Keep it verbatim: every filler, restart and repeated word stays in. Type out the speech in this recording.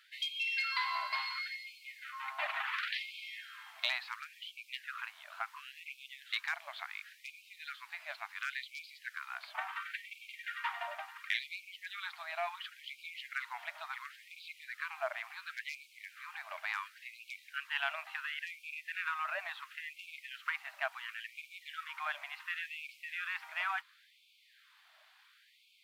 Les habla Ignacio Jarillo y Carlos Sainz, de las noticias nacionales más destacadas. El B I C español estudiará hoy su posición sobre el conflicto del Golfo Pérsico de cara a la reunión de mañana de la Unión Europea Occidental. Ante el anuncio de Irán de detener a los rehenes occidentales y de los países que apoyan el efecto económico, el Ministerio de Exteriores creó